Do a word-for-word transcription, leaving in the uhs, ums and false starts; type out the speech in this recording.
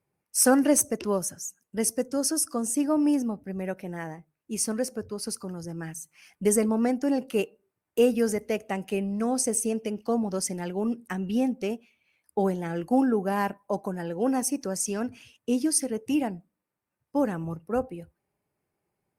Son respetuosos, respetuosos consigo mismo primero que nada, y son respetuosos con los demás. Desde el momento en el que ellos detectan que no se sienten cómodos en algún ambiente o en algún lugar o con alguna situación, ellos se retiran por amor propio.